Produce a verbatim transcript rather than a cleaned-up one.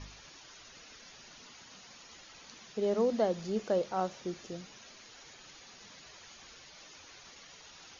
Природа дикой Африки.